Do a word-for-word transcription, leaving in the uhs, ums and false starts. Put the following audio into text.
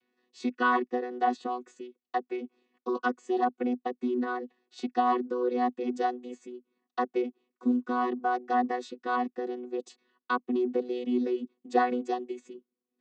ਸ਼ਿਕਾਰ ਕਰਨ ਦਾ ਸ਼ੌਕ ਸੀ ਅਤੇ ਉਹ ਅਕਸਰ ਆਪਣੇ ਪਤੀ ਨਾਲ ਸ਼ਿਕਾਰ ਦੌਰਿਆਂ 'ਤੇ ਜਾਂਦੀ ਸੀ ਅਤੇ ਖੂੰਖਾਰ ਬਾਘਾਂ ਦਾ ਸ਼ਿਕਾਰ ਕਰਨ ਵਿੱਚ ਆਪਣੀ ਦਲੇਰੀ ਲਈ ਜਾਣੀ ਜਾਂਦੀ ਸੀ।